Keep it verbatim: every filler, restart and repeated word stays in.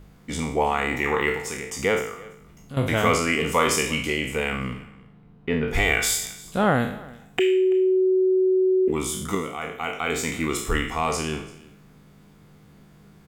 reason why they were able to get together. Okay. Because of the advice that he gave them in the past. All right. Was good. I, I I just think he was pretty positive.